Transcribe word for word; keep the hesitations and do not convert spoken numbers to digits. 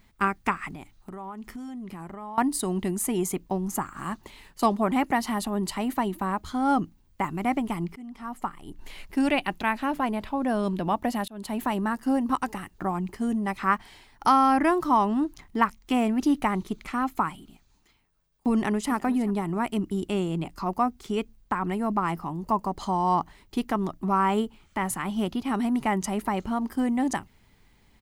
อากาศเนี่ยร้อนขึ้นค่ะร้อนสูงถึงสี่สิบองศาส่งผลให้ประชาชนใช้ไฟฟ้าเพิ่มแต่ไม่ได้เป็นการขึ้นค่าไฟคือเรทอัตราค่าไฟเนี่ยเท่าเดิมแต่ว่าประชาชนใช้ไฟมากขึ้นเพราะอากาศร้อนขึ้นนะคะ เอ่อ เรื่องของหลักเกณฑ์วิธีการคิดค่าไฟเนี่ยคุณอนุชาก็ยืนยันว่า เอ็ม อี เอ เนี่ยเขาก็คิดตามนโยบายของกกพ.ที่กำหนดไว้แต่สาเหตุที่ทำให้มีการใช้ไฟเพิ่มขึ้นเนื่องจาก